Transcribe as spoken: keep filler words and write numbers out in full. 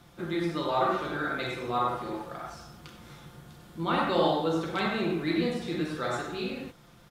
Produces a lot of sugar and makes a lot of fuel for us. My goal was to find the ingredients to this recipe